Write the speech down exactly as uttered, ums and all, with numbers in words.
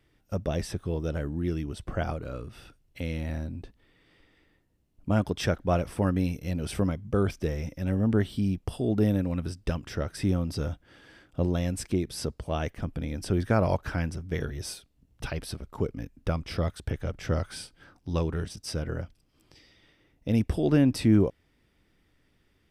a bicycle that I really was proud of. And my Uncle Chuck bought it for me, and it was for my birthday. And I remember he pulled in in one of his dump trucks. He owns a, a landscape supply company, and so he's got all kinds of various types of equipment, dump trucks, pickup trucks, loaders, et cetera. And he pulled into